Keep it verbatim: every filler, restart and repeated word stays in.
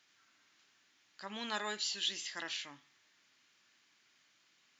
Кому нарой всю жизнь хорошо.